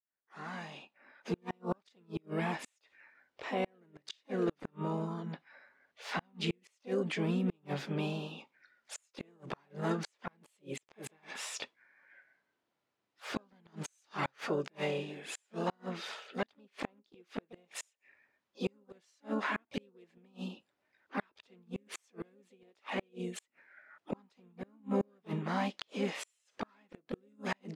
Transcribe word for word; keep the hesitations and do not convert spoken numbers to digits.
I lie watching you rest, pale in the chill of the morn, found you still dreaming of me, still by love's fancies possessed. Fallen on sorrowful days, love, let me thank you for this. You were so happy with me, wrapped in youth's roseate haze, wanting no more than my kiss by the blue hedge